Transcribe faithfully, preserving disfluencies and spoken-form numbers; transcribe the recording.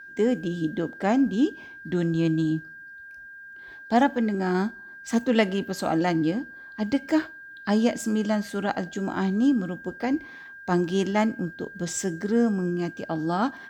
kita dihidupkan di dunia ni. Para pendengar, satu lagi persoalannya, adakah ayat sembilan surah Al-Jumu'ah ni merupakan panggilan untuk bersegera mengingati Allah